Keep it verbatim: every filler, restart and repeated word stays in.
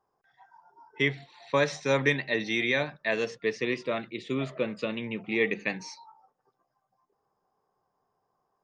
He first served in Algeria as a specialist on issues concerning nuclear defense.